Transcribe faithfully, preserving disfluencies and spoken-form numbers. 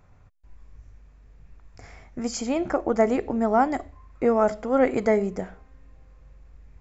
вечеринка удали у миланы и у артура и давида